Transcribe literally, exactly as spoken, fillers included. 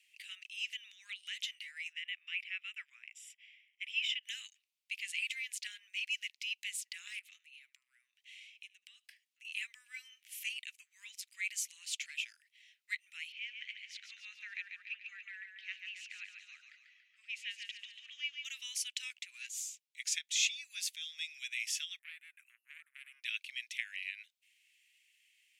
become even more legendary than it might have otherwise. And he should know, because Adrian's done maybe the deepest dive on the Amber Room. In the book, The Amber Room, Fate of the World's Greatest Lost Treasure, written by him and his co-author and working partner, Kathy Scott Clark, who he says totally would have also talked to us. Except she was filming with a celebrated, award-winning documentarian.